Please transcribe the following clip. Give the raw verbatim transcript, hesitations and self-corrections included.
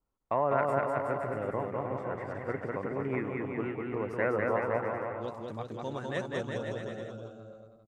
اه لا س- سافرت طيران، اه سافرت قانوني وكل كل وسائل الراحة. دلوقتي انت معاك اقامه هناك ولا؟